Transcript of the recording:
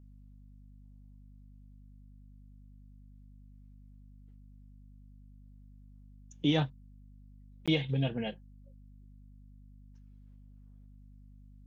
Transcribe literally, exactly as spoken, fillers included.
Iya. Iya, benar benar.